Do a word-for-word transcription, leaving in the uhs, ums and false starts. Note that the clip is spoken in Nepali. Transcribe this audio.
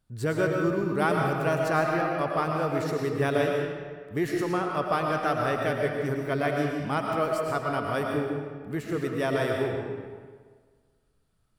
जगद्गुरु रामभद्राचार्य अपाङ्ग विश्वविद्यालय विश्वमा अपाङ्गता भएका व्यक्तिहरूका लागि मात्र स्थापना भएको विश्वविद्यालय हो।